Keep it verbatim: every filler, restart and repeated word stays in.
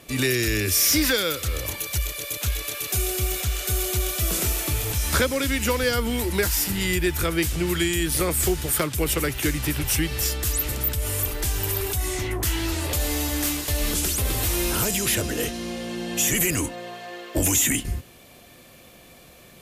Il est six heures. Très bon début de journée à vous. Merci d'être avec nous. Les infos pour faire le point sur l'actualité tout de suite. Radio Chablais. Suivez-nous. On vous suit.